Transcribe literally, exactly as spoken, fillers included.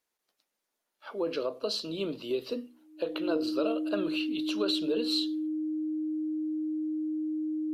Ḥwaǧeɣ aṭas n yimedyaten akken ad ẓreɣ amek yettwasemres